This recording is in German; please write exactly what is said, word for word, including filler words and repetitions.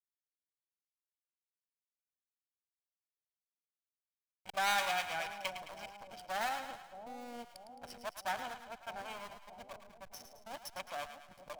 Ja, ja, ja, ich denke, also ich war, also ich habe zweimal in der Bäckerei Netzwerk,